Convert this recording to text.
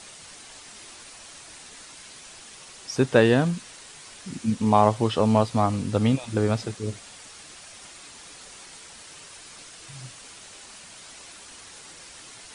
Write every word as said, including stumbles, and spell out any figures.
ست ايام. م- معرفوش، اول مرة اسمع عن ده، مين اللي بيمثل فيه؟